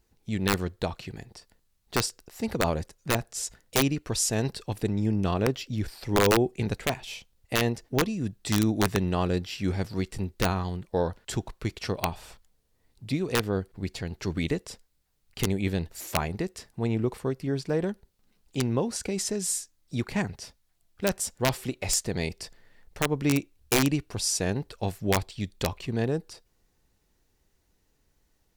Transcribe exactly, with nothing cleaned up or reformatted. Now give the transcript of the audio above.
you never document. Just think about it. That's eighty percent of the new knowledge you throw in the trash. And what do you do with the knowledge you have written down or took picture of? Do you ever return to read it? Can you even find it when you look for it years later? In most cases, you can't. Let's roughly estimate probably eighty percent of what you documented